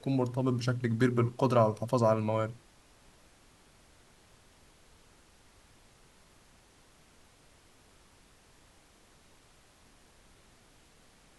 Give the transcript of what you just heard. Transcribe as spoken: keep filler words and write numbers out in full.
يكون مرتبط بشكل كبير بالقدرة على الحفاظ على الموارد.